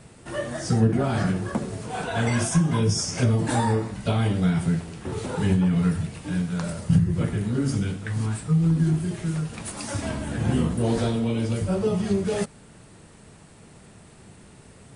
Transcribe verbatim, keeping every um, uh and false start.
So we're driving, and we see this, and we're dying laughing, me and the owner, and uh, fucking losing it. And I'm like, I'm gonna get a picture of it. And he rolls down the window, he's like, I love you, guys.